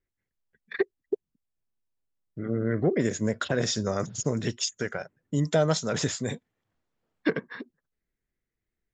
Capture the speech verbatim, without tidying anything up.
すごいですね。彼氏のあの、その歴史というか、インターナショナルですね。